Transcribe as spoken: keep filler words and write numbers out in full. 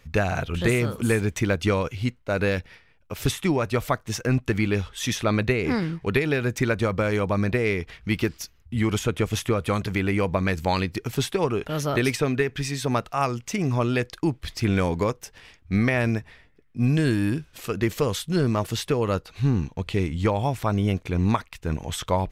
där. Och Precis. det ledde till att jag hittade... förstod att jag faktiskt inte ville syssla med det. Mm. Och det ledde till att jag började jobba med det, vilket gjorde så att jag förstod att jag inte ville jobba med ett vanligt... Förstår du? Det är, liksom, det är precis som att allting har lett upp till något, men nu, för det är först nu man förstår att hmm, okej, okay, jag har fan egentligen makten att skapa